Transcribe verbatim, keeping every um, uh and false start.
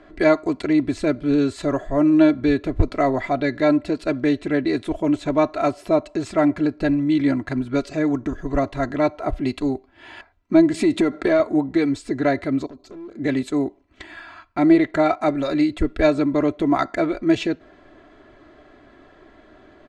ያ ቁጥሪ በሰብ ሰርሖን በተፈጥራዊ ሓደጋን ተጸበይት ረድኤት ዝኾኑ ሰባት ኣስታት عشرين وثلاثين ሚሊዮን ከም ዝበጽሐ ውድብ ሕብራት ሃገራት ኣፍሊጡ መንግስቲ ኢትዮጵያ ውግእ ምስ ትግራይ ከም ዝቕጽል ገሊጹ ኣሜሪካ ኣብ ልዕሊ ኢትዮጵያ ዘንበረቶ ማዕቀብ መሸጥ